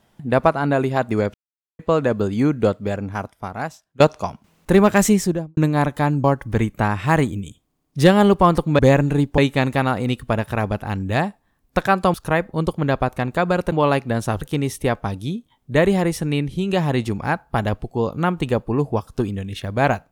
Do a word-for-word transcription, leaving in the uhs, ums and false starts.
dapat Anda lihat di website w w w dot bernhard faras dot com. Terima kasih sudah mendengarkan Board Berita hari ini. Jangan lupa untuk memberikan kanal ini kepada kerabat Anda. Tekan tombol subscribe untuk mendapatkan kabar tombol like dan subscribe kini setiap pagi dari hari Senin hingga hari Jumat pada pukul enam tiga puluh waktu Indonesia Barat.